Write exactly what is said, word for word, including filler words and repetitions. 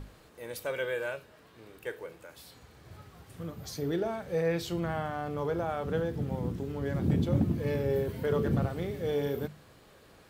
En esta brevedad, ¿qué cuentas? Bueno, Sibila es una novela breve, como tú muy bien has dicho, eh, pero que para mí... Eh,